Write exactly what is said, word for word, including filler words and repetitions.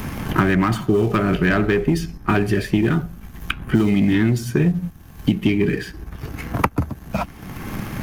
Además jugó para el Real Betis, Al Jazeera, Fluminense y Tigres.